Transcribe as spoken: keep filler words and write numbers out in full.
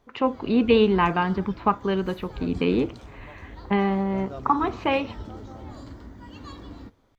Çok iyi değiller bence. Mutfakları da çok iyi değil. Ee, ama şey